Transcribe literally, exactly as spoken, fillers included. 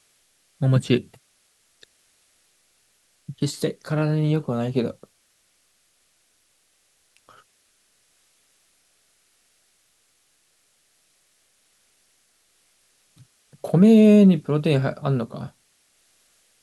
お餅。決して体に良くはないけど。米にプロテインはあんのか。